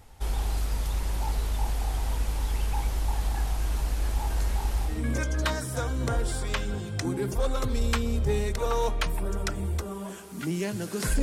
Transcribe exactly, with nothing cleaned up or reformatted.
Goodness and mercy, would they follow me? They go. Follow me, go. Me, I no go see.